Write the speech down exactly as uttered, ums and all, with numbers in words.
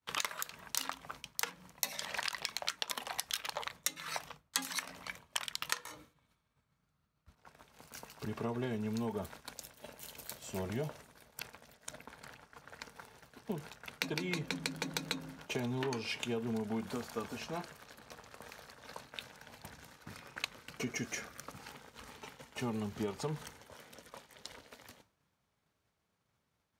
Приправляю немного солью. Ну, три чайные ложечки, я думаю, будет достаточно. Чуть-чуть черным перцем.